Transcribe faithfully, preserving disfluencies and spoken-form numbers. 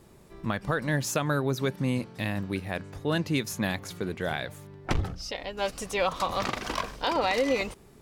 My partner, Summer, was with me, and we had plenty of snacks for the drive. Sure, I'd love to do a haul. Oh, I didn't even